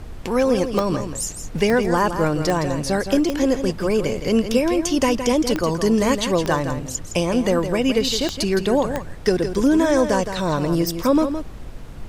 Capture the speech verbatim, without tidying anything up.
Brilliant Moments. Their lab-grown diamonds are independently graded and guaranteed identical to natural diamonds, and they're ready to ship to your door. Go to Blue Nile dot com and use promo